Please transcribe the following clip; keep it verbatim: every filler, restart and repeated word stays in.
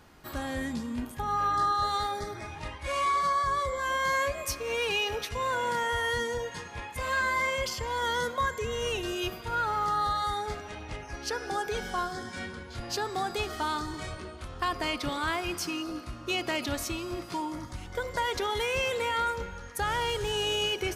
芬芳若问青春在什么地方？什么地方？什么地方？它带着爱情，也带着幸福，更带着力量，在你的